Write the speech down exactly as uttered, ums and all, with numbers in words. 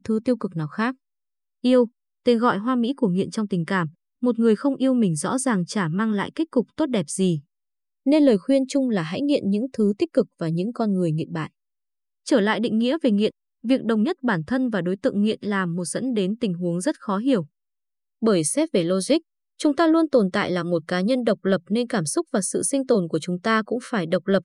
thứ tiêu cực nào khác. Yêu, tên gọi hoa mỹ của nghiện trong tình cảm, một người không yêu mình rõ ràng chả mang lại kết cục tốt đẹp gì. Nên lời khuyên chung là hãy nghiện những thứ tích cực và những con người nghiện bạn. Trở lại định nghĩa về nghiện, việc đồng nhất bản thân và đối tượng nghiện là một dẫn đến tình huống rất khó hiểu. Bởi xét về logic, chúng ta luôn tồn tại là một cá nhân độc lập nên cảm xúc và sự sinh tồn của chúng ta cũng phải độc lập